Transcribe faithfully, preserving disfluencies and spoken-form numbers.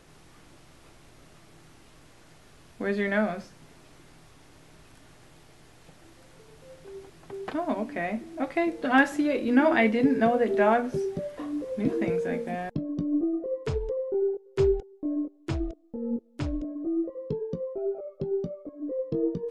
Where's your nose? Oh, okay. Okay, I see it. You know, I didn't know that dogs knew things like that.